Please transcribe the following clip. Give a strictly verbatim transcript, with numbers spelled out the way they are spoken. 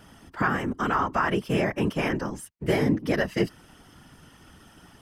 Prime on all body care and candles. Then get a fifty